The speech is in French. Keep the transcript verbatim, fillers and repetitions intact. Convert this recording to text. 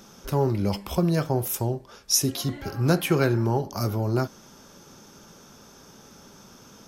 attendent leur premier enfant s'équipent naturellement avant la